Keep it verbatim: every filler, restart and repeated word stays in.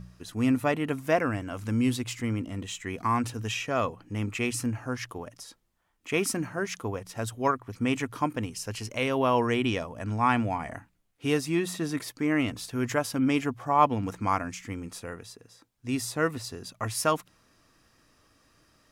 We invited a veteran of the music streaming industry onto the show named Jason Hershkowitz. Jason Hershkowitz has worked with major companies such as A O L Radio and LimeWire. He has used his experience to address a major problem with modern streaming services. These services are self-